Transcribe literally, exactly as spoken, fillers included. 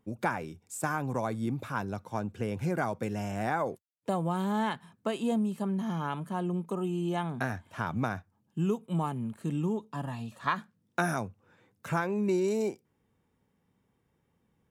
อูไก่สร้างรอยยิ้มผ่านละครเพลงให้เราไปแล้วแต่ว่าป้าเอี้ยมีคำถามค่ะลุงเกรียงอ่ะถามมาลูกม่อนคือลูกอะไรคะอ้าวครั้งนี้